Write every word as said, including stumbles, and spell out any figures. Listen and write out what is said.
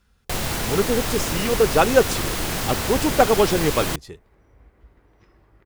মনে তো হচ্ছে সিইওটা জালিয়াত ছিল আর প্রচুর টাকা পয়সা নিয়ে পালিয়েছে।